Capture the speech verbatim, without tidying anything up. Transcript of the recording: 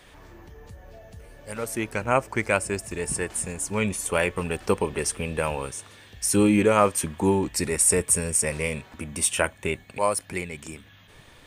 And also you can have quick access to the settings when you swipe from the top of the screen downwards, so you don't have to go to the settings and then be distracted whilst playing a game.